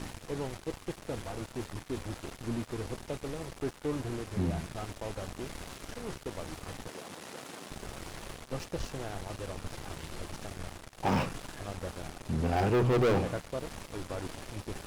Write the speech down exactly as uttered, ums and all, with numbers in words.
এবং প্রত্যেকটা বাড়িতে ঢুকে ঢুকে গুলি করে হত্যা করলে এবং পেট্রোল ঢেলে ঢেলে গান পাউডার দিয়ে সমস্ত বাড়ি ধ্বংস করে। দশটার সময় আমাদের অবস্থান পাকিস্তানরা ওনার দেখা করে ওই বাড়ি